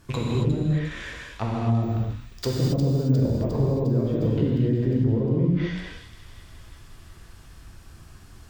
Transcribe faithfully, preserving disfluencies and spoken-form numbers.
A to sa samozrejme opakovalo ďalšie roky, tie tým pôrodmi.